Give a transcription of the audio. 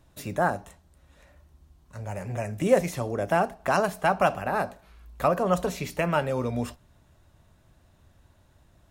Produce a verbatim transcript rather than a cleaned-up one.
universitat. Amb garanties i seguretat cal estar preparat. Cal que el nostre sistema neuromuscular